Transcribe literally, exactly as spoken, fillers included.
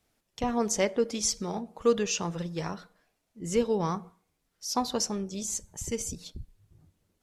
quarante-sept lotissement Clos de Champ Vrillard, zéro un, cent soixante-dix Cessy